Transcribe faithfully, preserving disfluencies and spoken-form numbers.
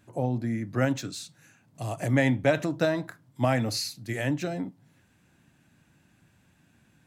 all the branches. Uh, a main battle tank minus the engine.